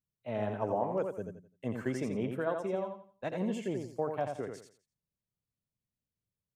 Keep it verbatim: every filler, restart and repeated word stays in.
And along with the increasing need for L T L, that industry is forecast to expand.